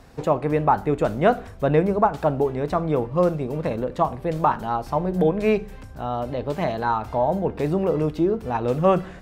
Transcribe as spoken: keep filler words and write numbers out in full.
cho cái phiên bản tiêu chuẩn nhất. Và nếu như các bạn cần bộ nhớ trong nhiều hơn thì cũng có thể lựa chọn cái phiên bản sáu mươi bốn gi ga bai uh, để có thể là có một cái dung lượng lưu trữ là lớn hơn.